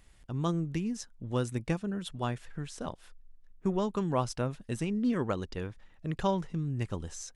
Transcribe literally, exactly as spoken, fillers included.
Among these was the governor's wife herself, who welcomed Rostov as a near relative and called him Nicholas.